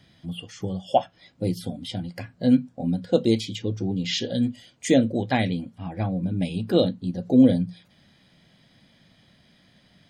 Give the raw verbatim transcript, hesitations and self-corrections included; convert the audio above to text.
我们所说的话，为此我们向你感恩。我们特别祈求主你施恩眷顾带领啊，让我们每一个你的工人